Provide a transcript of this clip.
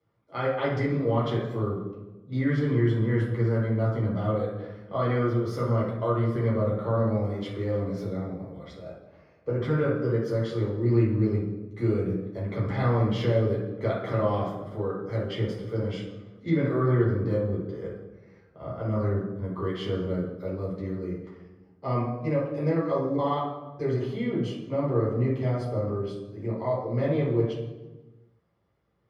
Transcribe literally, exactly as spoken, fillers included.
I I didn't watch it for years and years and years because I knew nothing about it. All I knew is it was some, like, arty thing about a carnival on H B O, and I said, "I don't wanna watch that." But it turned out that it's actually a really, really good and compelling show that got cut off before it had a chance to finish even earlier than Deadwood did. Uh, another, you know, great show that I I love dearly. Um, you know, and there are a lot there's a huge number of new cast members, you know, all many of which